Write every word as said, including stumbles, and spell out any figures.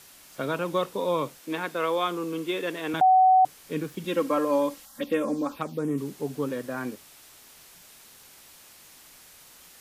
Sagata gorko o ne hadara wandu no jeedan en e ndu fijira bal o ete omo habbani ndu oggol e dande